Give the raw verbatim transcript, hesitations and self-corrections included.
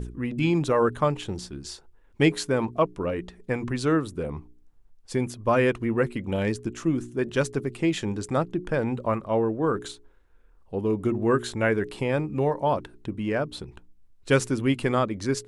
redeems our consciences, makes them upright, and preserves them, since by it we recognize the truth that justification does not depend on our works, although good works neither can nor ought to be absent. Just as we cannot exist